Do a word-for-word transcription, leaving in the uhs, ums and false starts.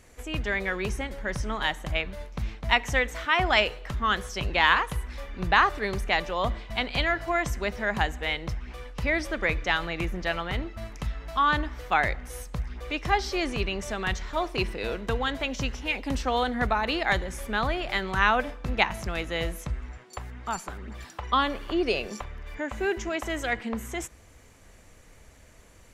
during a recent personal essay. Excerpts highlight constant gas, bathroom schedule, and intercourse with her husband. Here's the breakdown, ladies and gentlemen. On farts. Because she is eating so much healthy food, the one thing she can't control in her body are the smelly and loud gas noises. Awesome. On eating. Her food choices are consistent